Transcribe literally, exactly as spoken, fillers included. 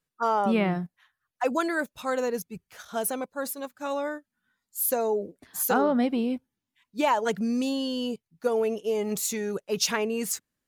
Um, yeah. I wonder if part of that is because I'm a person of color. So, so oh, maybe. Yeah, like me going into a Chinese